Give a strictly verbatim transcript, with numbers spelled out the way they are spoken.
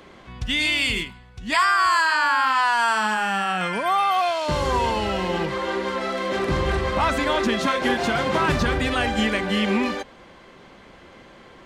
Die, ja!哦！巴士安全卓越獎頒獎典禮二零二五。